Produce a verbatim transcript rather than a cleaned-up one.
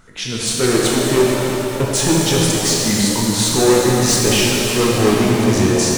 Action of spirits will feel a too just excuse on the score of indiscretion for avoiding visits.